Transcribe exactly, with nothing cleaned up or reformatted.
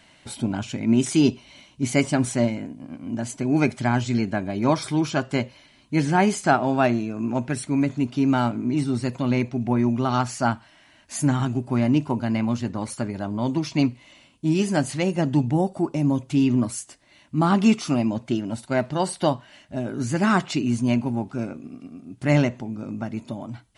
u našoj emisiji i sećam se da ste uvek tražili da ga još slušate, jer zaista ovaj operski umetnik ima izuzetno lepu boju glasa, snagu koja nikoga ne može da ostavi ravnodušnim i iznad svega duboku emotivnost, magičnu emotivnost koja prosto e, zrači iz njegovog e, prelepog baritona.